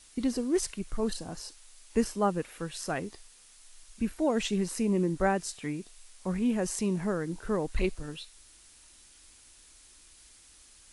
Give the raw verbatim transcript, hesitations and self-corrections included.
It is a risky process, this love at first sight. Before she has seen him in Bradstreet, or he has seen her in curl papers.